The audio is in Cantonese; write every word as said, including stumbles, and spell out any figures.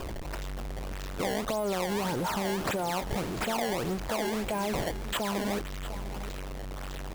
有個老人去咗坪洲永東街食齋